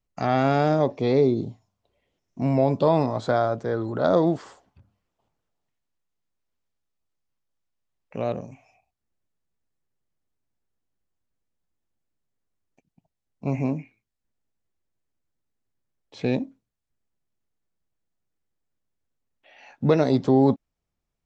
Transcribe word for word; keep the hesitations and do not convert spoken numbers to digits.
Ah, ok. Un montón, o sea, te dura, uff, claro. Ujú, sí. Bueno, y tú,